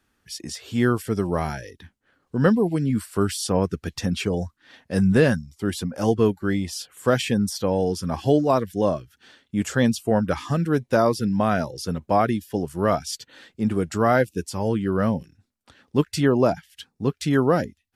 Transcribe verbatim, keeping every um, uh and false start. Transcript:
is here for the ride. Remember when you first saw the potential? And then, through some elbow grease, fresh installs, and a whole lot of love, you transformed one hundred thousand miles and a body full of rust into a drive that's all your own. Look to your left. Look to your right.